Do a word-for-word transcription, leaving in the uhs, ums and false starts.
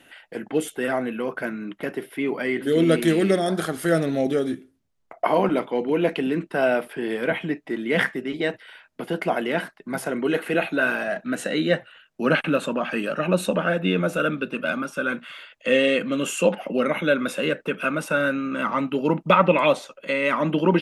البوست يعني اللي هو كان كاتب فيه وقايل بيقول لك ايه؟ قول لي، فيه. انا عندي خلفيه عن المواضيع دي. هقول لك، هو بيقول لك اللي انت في رحله اليخت ديت بتطلع اليخت مثلا، بيقول لك في رحله مسائيه ورحله صباحيه. الرحله الصباحيه دي مثلا بتبقى مثلا آه، من الصبح، والرحله المسائيه بتبقى مثلا عند غروب بعد العصر، آه، عند غروب